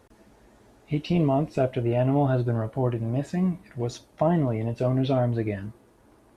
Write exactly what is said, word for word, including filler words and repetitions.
Eighteen months after the animal has been reported missing, it was finally in its owner's arms again.